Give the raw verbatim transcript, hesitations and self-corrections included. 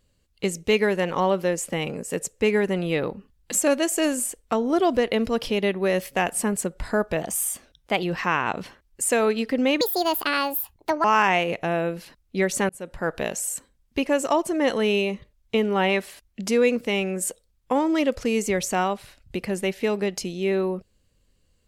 is bigger than all of those things. It's bigger than you. So this is a little bit implicated with that sense of purpose that you have. So you could maybe see this as the why of your sense of purpose. Because ultimately in life, doing things only to please yourself because they feel good to you